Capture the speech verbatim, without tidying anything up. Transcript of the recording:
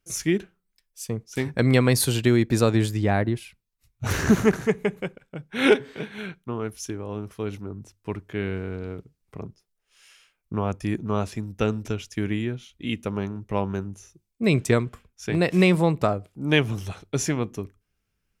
seguir? Sim. Sim. A minha mãe sugeriu episódios diários. Não é possível, infelizmente, porque pronto, não há, ti- não há assim tantas teorias e também provavelmente nem tempo, nem, nem vontade, nem vontade, acima de tudo.